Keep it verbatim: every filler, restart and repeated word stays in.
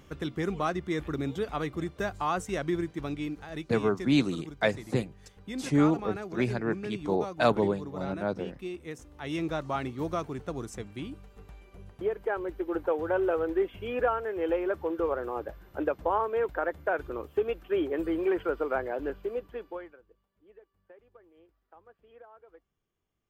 பெரும் பாதிப்பு ஏற்படும் என்று அவை குறித்த ஆசிய அபிவிருத்தி வங்கியின் அறிக்கை There were really, I think, two or three hundred people elbowing one another. Iyengar பாணி யோகா குறித்த ஒரு செவ்வி. இயற்கை அமைச்சு கொடுத்த உடல்ல வந்து சீரான நிலையில கொண்டு வரணும். அத அந்த ஃபார்மே கரெக்டா இருக்கணும். சிமிட்ரி என்று இங்கிலீஷ்ல சொல்றாங்க. அந்த சிமிட்ரி போயிடுறது. இத சரி பண்ணி சமசீராக